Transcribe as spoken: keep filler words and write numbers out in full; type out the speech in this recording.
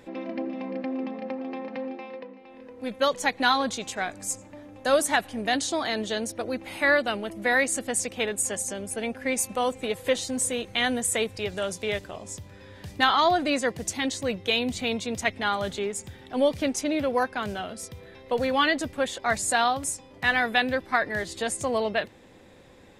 We've built technology trucks. Those have conventional engines, but we pair them with very sophisticated systems that increase both the efficiency and the safety of those vehicles. Now, all of these are potentially game-changing technologies, and we'll continue to work on those. But we wanted to push ourselves and our vendor partners just a little bit